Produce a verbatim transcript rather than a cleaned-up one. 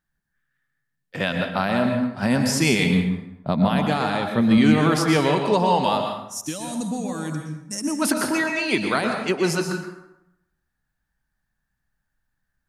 And I am, I am seeing uh, my guy from the University of Oklahoma still on the board. And it was a clear need, right? It was a...